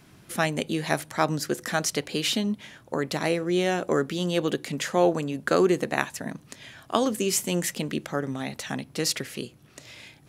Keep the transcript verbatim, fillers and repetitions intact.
Find that you have problems with constipation or diarrhea or being able to control when you go to the bathroom. All of these things can be part of myotonic dystrophy.